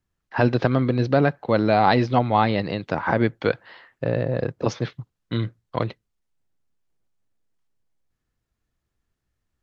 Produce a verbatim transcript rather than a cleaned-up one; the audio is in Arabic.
هل ده تمام بالنسبة لك ولا عايز نوع معين انت حابب؟ آه، تصنيف. امم قولي.